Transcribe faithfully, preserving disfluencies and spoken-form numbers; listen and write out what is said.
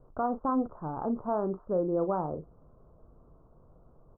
Guy thanked her and turned slowly away.